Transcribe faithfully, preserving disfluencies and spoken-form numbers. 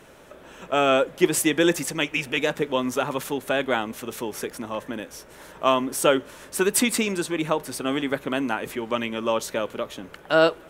uh, give us the ability to make these big epic ones that have a full fairground for the full six and a half minutes. Um, so, so the two teams has really helped us, and I really recommend that if you're running a large-scale production. Uh,